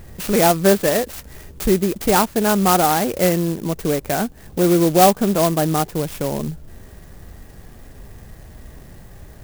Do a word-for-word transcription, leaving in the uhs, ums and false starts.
Our visit to the Te Awhina Marae in Motueka, where we were welcomed on by Matua Sean.